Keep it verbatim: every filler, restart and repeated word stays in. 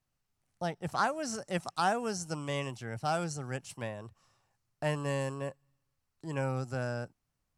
like if I was if I was the manager, if I was the rich man, and then, you know, the